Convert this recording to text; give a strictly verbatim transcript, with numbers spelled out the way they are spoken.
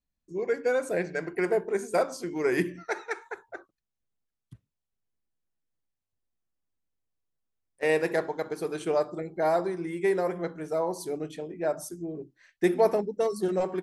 Seguro é interessante, né? Porque ele vai precisar do seguro aí. É, daqui a pouco a pessoa deixou lá trancado e liga, e na hora que vai precisar, o senhor não tinha ligado o seguro. Tem que botar um botãozinho no